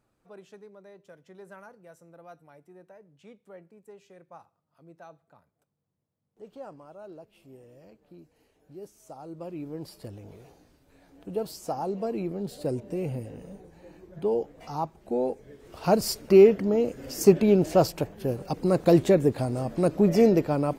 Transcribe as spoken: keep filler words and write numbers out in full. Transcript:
परिषदेमध्ये चर्चिले जाणार या संदर्भात माहिती देत आहेत जी ट्वेंटी चे शेर्पा अमिताभ कांत। देखिए, हमारा लक्ष्य है कि ये साल भर इवेंट्स चलेंगे, तो जब साल भर इवेंट्स चलते हैं तो आपको हर स्टेट में सिटी इंफ्रास्ट्रक्चर, अपना कल्चर दिखाना, अपना क्विजीन दिखाना,